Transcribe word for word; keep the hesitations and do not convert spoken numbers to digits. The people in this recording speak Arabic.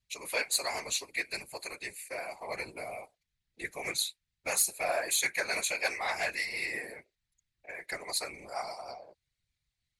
شوفان بصراحة مشهور جدا الفترة دي في حوار الاي كوميرس. بس فالشركة اللي أنا شغال معاها دي آه، كانوا مثلا